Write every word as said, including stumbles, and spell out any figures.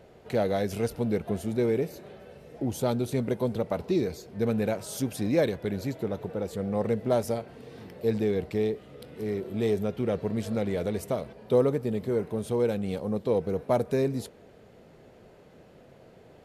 que haga es responder con sus deberes, usando siempre contrapartidas, de manera subsidiaria, pero insisto, la cooperación no reemplaza el deber que eh, le es natural por misionalidad al Estado. Todo lo que tiene que ver con soberanía, o no todo, pero parte del discurso